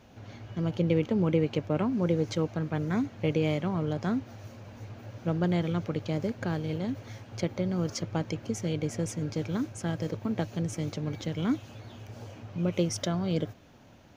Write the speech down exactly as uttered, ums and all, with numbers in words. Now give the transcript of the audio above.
நம்ம கிண்டி விட்டு மூடி வைக்க போகிறோம். மூடி வச்சு ஓப்பன் பண்ணால் ரெடி ஆயிரும். அவ்வளோதான். ரொம்ப நேரம்லாம் பிடிக்காது. காலையில் சட்டுன்னு ஒரு சப்பாத்திக்கு சைட் டிஷ்ஷாக செஞ்சிடலாம். சாதத்துக்கும் டக்குன்னு செஞ்சு முடிச்சிடலாம். ரொம்ப டேஸ்ட்டாகவும் இருக்கும்.